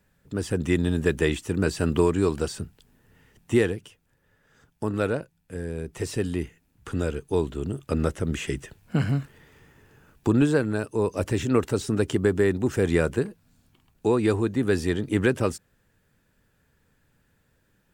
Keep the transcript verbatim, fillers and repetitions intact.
Mesela dinini de değiştirme, sen doğru yoldasın diyerek onlara e, teselli pınarı olduğunu anlatan bir şeydi. Hı hı. Bunun üzerine o ateşin ortasındaki bebeğin bu feryadı o Yahudi vezirin ibret alsın